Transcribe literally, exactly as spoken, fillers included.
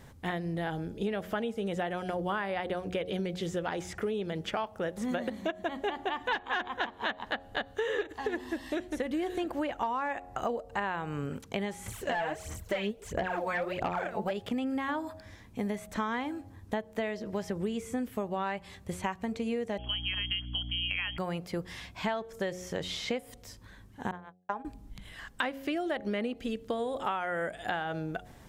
And, um, you know, funny thing is, I don't know why I don't get images of ice cream and chocolates, but... So do you think we are um, in a uh, state uh, where we are awakening now in this time? That there was a reason for why this happened to you, that you're going to help this uh, shift uh, come? I feel that many people are um,